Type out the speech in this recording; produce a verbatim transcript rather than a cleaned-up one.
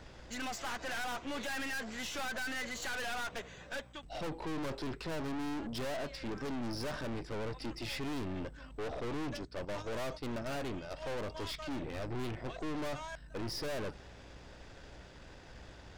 لمصلحة العراق، مو جاي من أجل الشهداء، من أجل الشعب العراقي. حكومة الكاظمي جاءت في ظل زخم ثورة تشرين وخروج تظاهرات عارمة فور تشكيل هذه الحكومة رسالة